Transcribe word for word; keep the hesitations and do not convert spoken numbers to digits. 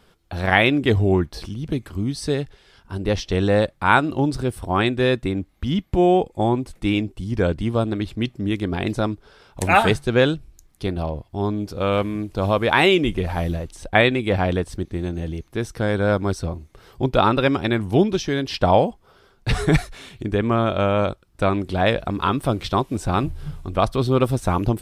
reingeholt. Liebe Grüße an der Stelle an unsere Freunde, den Pipo und den Dieter. Die waren nämlich mit mir gemeinsam auf dem ah. Festival. Genau. Und ähm, da habe ich einige Highlights, einige Highlights mit denen erlebt. Das kann ich da mal sagen. Unter anderem einen wunderschönen Stau, in dem wir äh, dann gleich am Anfang gestanden sind. Und weißt du, was wir da versammelt haben?